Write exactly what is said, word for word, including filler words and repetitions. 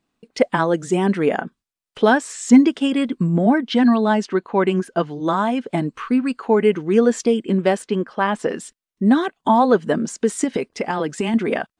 to Alexandria, plus syndicated more generalized recordings of live and pre-recorded real estate investing classes, not all of them specific to Alexandria,